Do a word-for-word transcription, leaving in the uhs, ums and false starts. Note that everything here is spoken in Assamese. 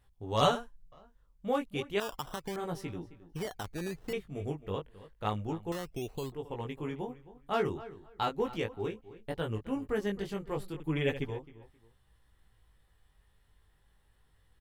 ৱাহ! মই কেতিয়াও আশা কৰা নাছিলো যে আপুনি শেষ মুহূৰ্তত কামবোৰ কৰাৰ কৌশলটো সলনি কৰিব আৰু আগতীয়াকৈ এটা নতুন প্ৰেজেণ্টেশ্যন প্ৰস্তুত কৰি ৰাখিব।